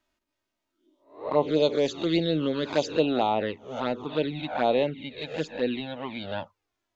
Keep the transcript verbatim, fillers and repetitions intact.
Proprio da questo viene il nome Castellare, nato per indicare antichi castelli in rovina.